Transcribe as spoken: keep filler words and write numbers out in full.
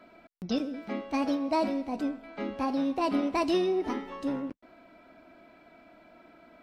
Do ba do ba do ba do ba do ba do ba do ba do.